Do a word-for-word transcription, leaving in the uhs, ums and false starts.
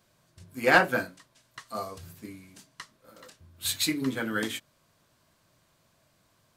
The advent of the uh, succeeding generation